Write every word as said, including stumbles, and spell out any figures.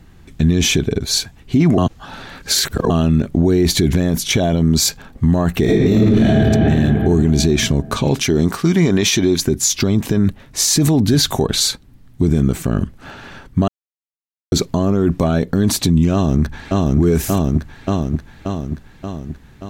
initiatives. He will on ways to advance Chatham's market impact and organizational culture, including initiatives that strengthen civil discourse within the firm. Mike was honored by Ernst and Young with Young, Young, Young, Young.